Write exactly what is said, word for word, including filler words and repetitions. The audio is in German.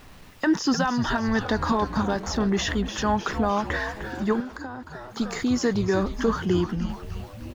Im Zusammenhang mit der Kooperation beschrieb Jean-Claude Juncker die Krise, die wir durchleben.